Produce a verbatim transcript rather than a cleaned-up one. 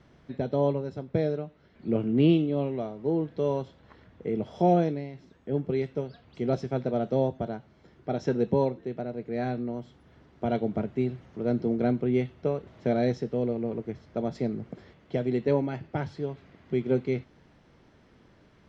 A todos los de San Pedro, los niños, los adultos, eh, los jóvenes. Es un proyecto que lo hace falta para todos, para, para hacer deporte, para recrearnos, para compartir. Por lo tanto, un gran proyecto. Se agradece todo lo, lo, lo que estamos haciendo. Que habilitemos más espacios, porque creo que